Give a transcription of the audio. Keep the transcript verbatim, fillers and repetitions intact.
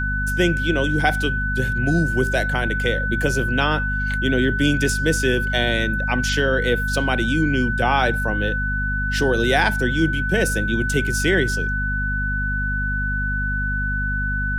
think, you know, you have to move with that kind of care, because if not, you know, you're being dismissive. And I'm sure if somebody you knew died from it shortly after, you would be pissed and you would take it seriously.